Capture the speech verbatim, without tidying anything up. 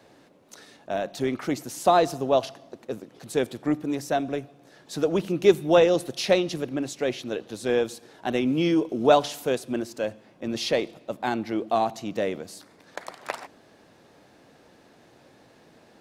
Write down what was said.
uh, to increase the size of the Welsh Conservative group in the Assembly, so that we can give Wales the change of administration that it deserves and a new Welsh First Minister in the shape of Andrew R T Davies.